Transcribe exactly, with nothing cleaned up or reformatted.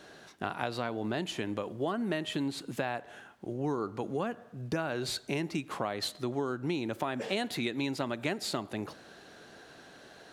uh, as I will mention, but one mentions that word. But what does Antichrist, the word, mean? If I'm anti, it means I'm against something.